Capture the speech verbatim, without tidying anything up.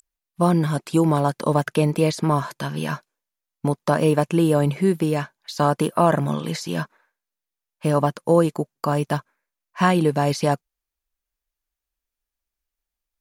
Vanhat jumalat ovat kenties mahtavia, mutta eivät liioin hyviä, saati armollisia. He ovat oikukkaita, häilyväisiä